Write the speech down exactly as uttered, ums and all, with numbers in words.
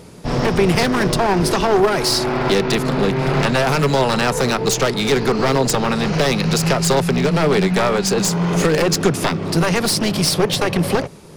They've been hammer and tongs the whole race. Yeah, definitely. And that one hundred mile an hour thing up the straight, you get a good run on someone and then bang, it just cuts off and you've got nowhere to go. It's, it's, it's good fun. Do they have a sneaky switch they can flick?